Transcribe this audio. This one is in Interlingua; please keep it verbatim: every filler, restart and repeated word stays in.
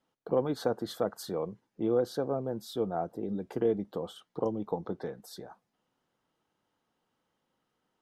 Pro mi satisfaction, io esseva mentionate in le creditos pro mi competentia.